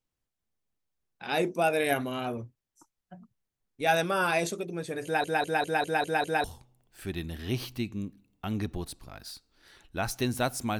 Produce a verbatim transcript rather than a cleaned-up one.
Ay, Padre amado. Y además, eso que tú mencionas, la, la, la, la, la, la, la. Für den richtigen Angebotspreis. Lass den Satz mal